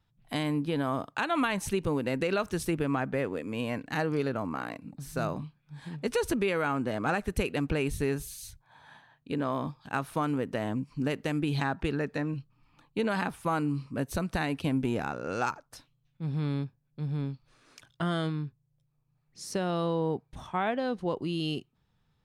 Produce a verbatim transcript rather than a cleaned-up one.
And, you know, I don't mind sleeping with them. They love to sleep in my bed with me, and I really don't mind. So mm-hmm. it's just to be around them. I like to take them places, you know, have fun with them, let them be happy, let them, you know, have fun. But sometimes it can be a lot. Mm-hmm. Mm-hmm. Um, so part of what we